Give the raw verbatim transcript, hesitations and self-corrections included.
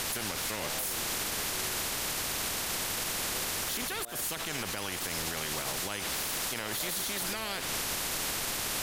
Similar thoughts. She does the suck in the belly thing really well. Like, you know, she's she's not